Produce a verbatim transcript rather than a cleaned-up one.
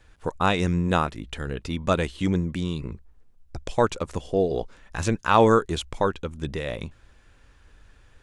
For I am not eternity, but a human being, a part of the whole, as an hour is part of the day.